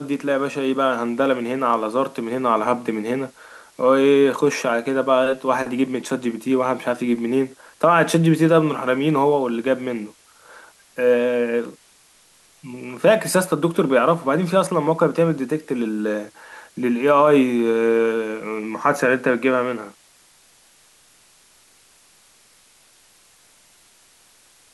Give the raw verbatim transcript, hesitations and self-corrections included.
دي تلاقي يا باشا ايه بقى، هندلة من هنا على زارت من هنا على هبد من هنا. هو ايه خش على كده بقى، واحد يجيب من شات جي بي تي، واحد مش عارف يجيب منين. طبعا شات جي بي تي ده من الحراميين هو واللي جاب منه. آه، فاكر سياسة الدكتور بيعرفه. وبعدين في اصلا موقع بتعمل ديتكت لل للاي اي المحادثة اللي انت بتجيبها منها.